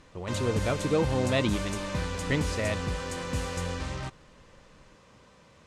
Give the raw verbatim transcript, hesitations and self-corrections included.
But when she was about to go home that evening, the prince said,